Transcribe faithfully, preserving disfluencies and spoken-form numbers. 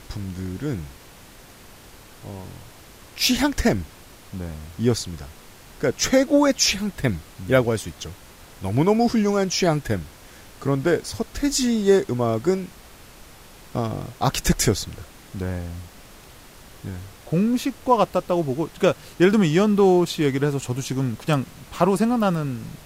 분들은 어, 취향템이었습니다. 네. 그러니까 최고의 취향템이라고 할 수 있죠. 너무너무 훌륭한 취향템. 그런데 서태지의 음악은 아, 아키텍트였습니다. 네. 네. 공식과 같았다고 보고, 그러니까 예를 들면 이현도 씨 얘기를 해서 저도 지금 그냥 바로 생각나는